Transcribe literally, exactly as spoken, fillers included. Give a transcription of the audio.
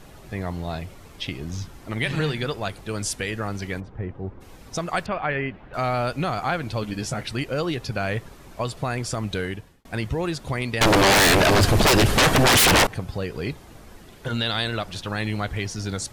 I think I'm like, cheers. And I'm getting really good at like doing speed runs against people. Some I told I uh no, I haven't told you this actually. Earlier today, I was playing some dude, and he brought his queen down and was completely fucking completely. And then I ended up just arranging my pieces in a